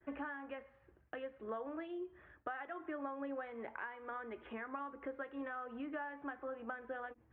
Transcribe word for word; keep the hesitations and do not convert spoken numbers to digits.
I kind of guess I guess lonely, but I don't feel lonely when I'm on the camera because, like, you know, you guys, my fluffy buns, are like